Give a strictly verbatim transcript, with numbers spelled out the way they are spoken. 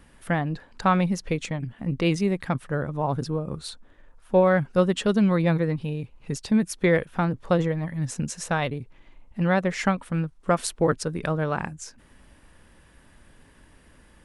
friend, Tommy his patron, and Daisy the comforter of all his woes. For, though the children were younger than he, his timid spirit found a pleasure in their innocent society, and rather shrunk from the rough sports of the elder lads.